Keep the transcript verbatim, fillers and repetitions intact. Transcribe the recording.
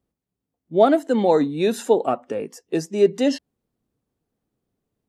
One of the more useful updates is the addition